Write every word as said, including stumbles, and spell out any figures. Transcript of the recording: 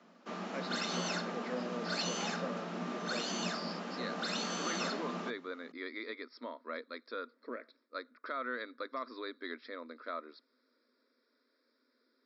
Yeah, like, the world's big, but then it, it, it gets small, right? Like to correct. Like Crowder and like Vox is a way bigger channel than Crowder's.